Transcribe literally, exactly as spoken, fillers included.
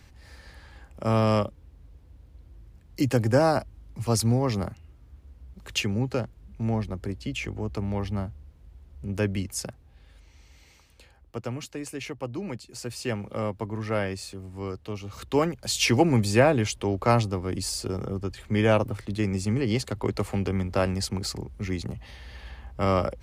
И тогда, возможно, к чему-то можно прийти, чего-то можно добиться. Потому что, если еще подумать, совсем погружаясь в тоже хтонь, с чего мы взяли, что у каждого из вот этих миллиардов людей на Земле есть какой-то фундаментальный смысл жизни.